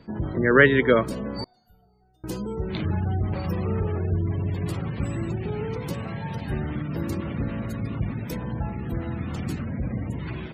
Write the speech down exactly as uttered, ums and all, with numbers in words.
and you're ready to go.